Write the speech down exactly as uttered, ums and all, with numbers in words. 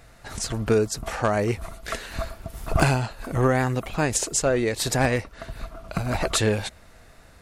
sort of birds of prey uh, around the place. So yeah, today I uh, had to